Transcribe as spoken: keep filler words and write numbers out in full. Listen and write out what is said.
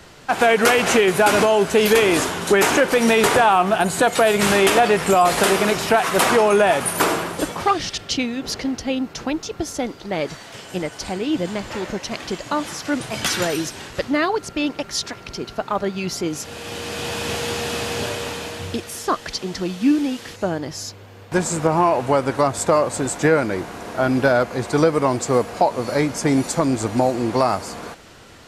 Cathode ray tubes out of old T Vs. We're stripping these down and separating the leaded glass so we can extract the pure lead. The crushed tubes contain twenty percent lead. In a telly, the metal protected us from X-rays, but now it's being extracted for other uses. It's sucked into a unique furnace. This is the heart of where the glass starts its journey and uh, is delivered onto a pot of eighteen tonnes of molten glass.